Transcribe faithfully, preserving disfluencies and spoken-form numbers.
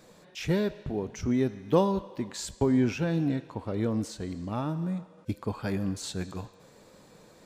Ciepło czuję dotyk, spojrzenie kochającej mamy i kochającego